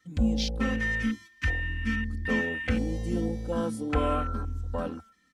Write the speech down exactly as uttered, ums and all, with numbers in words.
книжка. Кто видел козла в пальто?